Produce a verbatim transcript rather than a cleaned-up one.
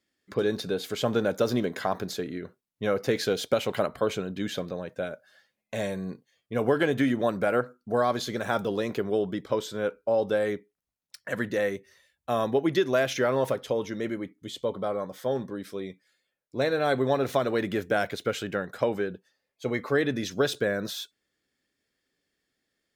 put into this for something that doesn't even compensate you. You know, it takes a special kind of person to do something like that. And, you know, we're going to do you one better. We're obviously going to have the link and we'll be posting it all day, every day. Um, what we did last year, I don't know if I told you, maybe we, we spoke about it on the phone briefly. Landon and I, we wanted to find a way to give back, especially during COVID. So we created these wristbands.